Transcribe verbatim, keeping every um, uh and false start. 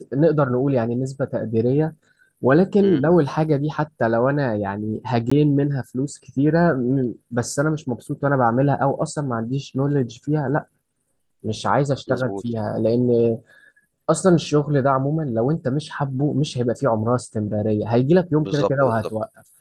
نقدر نقول يعني نسبة تقديرية. ولكن مم. لو الحاجة دي حتى لو أنا يعني هجين منها فلوس كتيرة، م- بس أنا مش مبسوط وأنا بعملها، أو أصلا ما عنديش نولج فيها، لا مش عايز أشتغل مظبوط. فيها. لأن أصلا الشغل ده عموما لو أنت مش حابه مش هيبقى فيه عمرها استمرارية، هيجيلك يوم كده بالظبط كده بالظبط. وهتوقف.